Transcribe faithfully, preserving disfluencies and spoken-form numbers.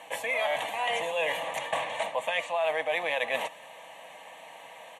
See ya. Bye. See you later. Well, thanks a lot, everybody. We had a good